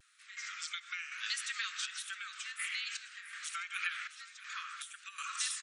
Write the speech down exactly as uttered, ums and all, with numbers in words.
Missus McMahon. Mister Milton. Mister Milton. Mister Milton. Mister Milton.